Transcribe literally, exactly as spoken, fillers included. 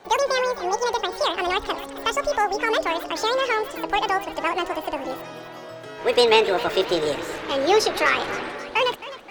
Building families and making a difference here on the North Coast. Special people we call mentors are sharing their homes to support adults with developmental disabilities. We've been Mandua for fifteen years. And you should try it.